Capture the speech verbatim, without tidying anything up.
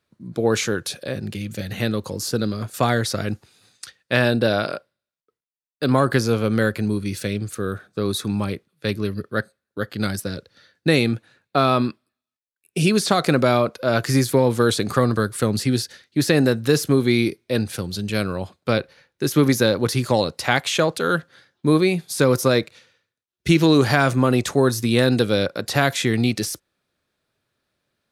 Borchert and Gabe Van Handel called Cinema Fireside. And, uh, and Mark is of American movie fame for those who might vaguely rec- recognize that name. Um, he was talking about, uh, cause he's well versed in Cronenberg films. He was, he was saying that this movie and films in general, but this movie's a, what he called a tax shelter movie. So it's like people who have money towards the end of a, a tax year need to